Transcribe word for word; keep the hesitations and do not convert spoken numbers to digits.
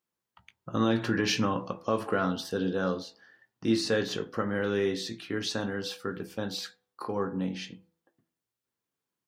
Unlike traditional above-ground citadels, these sites are primarily secure centers for defense coordination.